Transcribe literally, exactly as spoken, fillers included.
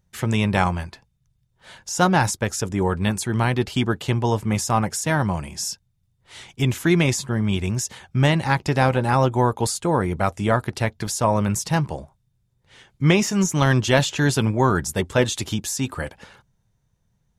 from the endowment. Some aspects of the ordinance reminded Heber Kimball of Masonic ceremonies. In Freemasonry meetings, men acted out an allegorical story about the architect of Solomon's Temple. Masons learned gestures and words they pledged to keep secret,